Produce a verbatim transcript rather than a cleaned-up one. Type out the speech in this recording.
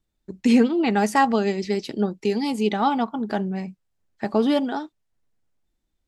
Nổi tiếng này nói xa vời về chuyện nổi tiếng hay gì đó, nó còn cần phải phải có duyên nữa.